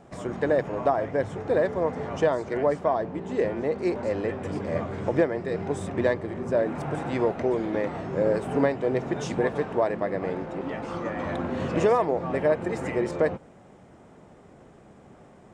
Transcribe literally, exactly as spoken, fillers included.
Sul telefono, da e verso il telefono, c'è anche Wi-Fi, B G N e L T E. Ovviamente è possibile anche utilizzare il dispositivo come eh, strumento N F C per effettuare pagamenti. Dicevamo le caratteristiche rispetto